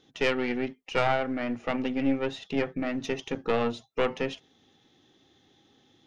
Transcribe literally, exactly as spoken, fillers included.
voluntary retirement from the University of Manchester caused protests